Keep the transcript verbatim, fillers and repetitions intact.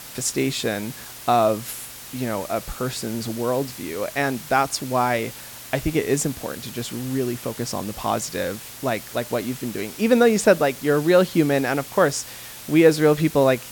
manifestation of, you know, a person's worldview. And that's why I think it is important to just really focus on the positive, like like what you've been doing, even though you said like you're a real human. And of course, we as real people, like